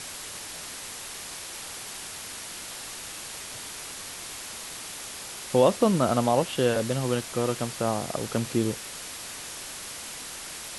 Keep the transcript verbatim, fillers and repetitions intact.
هو اصلا انا ما اعرفش بينها وبين القاهره كام ساعه او كام كيلو.